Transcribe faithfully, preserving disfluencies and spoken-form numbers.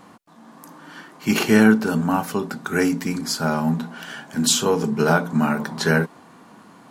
He heard a muffled grating sound and saw the black mark jerk.